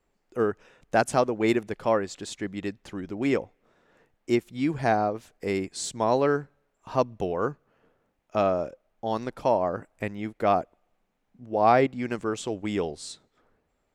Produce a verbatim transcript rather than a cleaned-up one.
or that's how the weight of the car is distributed through the wheel. If you have a smaller hub bore uh, on the car and you've got wide universal wheels,